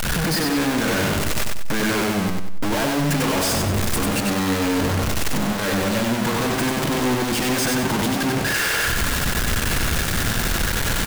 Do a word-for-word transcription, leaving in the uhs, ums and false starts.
que se viene de verdad, pero igual te lo pasa, porque hay algo importante, tú lo que quieres saber un poquito.